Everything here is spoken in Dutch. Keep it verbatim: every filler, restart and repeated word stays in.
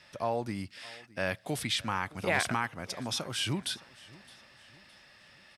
Al die uh, koffiesmaak met alle ja. smaken. Het is allemaal zo zoet.